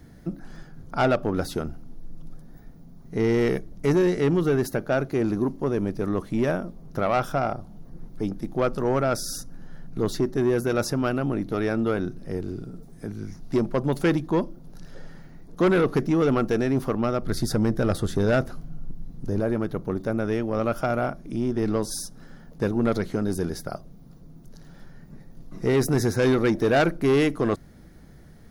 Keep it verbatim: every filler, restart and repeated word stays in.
a la población. Eh, de, hemos de destacar que el grupo de meteorología trabaja veinticuatro horas los siete días de la semana monitoreando el, el, el tiempo atmosférico con el objetivo de mantener informada precisamente a la sociedad del área metropolitana de Guadalajara y de los de algunas regiones del estado. Es necesario reiterar que con los